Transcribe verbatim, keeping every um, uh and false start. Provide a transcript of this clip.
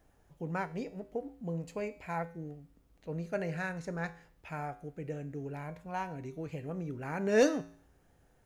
ขอบคุณมากนี่ปุ๊บมึงช่วยพากูตรงนี้ก็ในห้างใช่ไหมพากูไปเดินดูร้านข้างล่างหน่อยดิกูเห็นว่ามีอยู่ร้านนึง